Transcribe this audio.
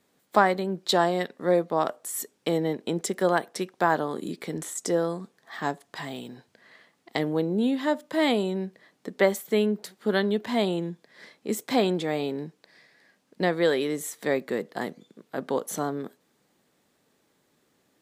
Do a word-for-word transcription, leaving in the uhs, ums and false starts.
fighting giant robots in an intergalactic battle, you can still have pain. And when you have pain, the best thing to put on your pain is Pain Drain. No, really, it is very good. I I bought some